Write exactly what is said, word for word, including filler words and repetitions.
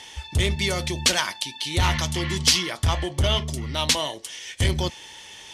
Bem pior que o crack, que aca todo dia, cabo branco na mão. Enquanto